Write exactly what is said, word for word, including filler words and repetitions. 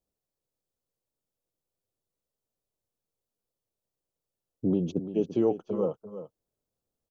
Bir ciddiyeti yok değil mi?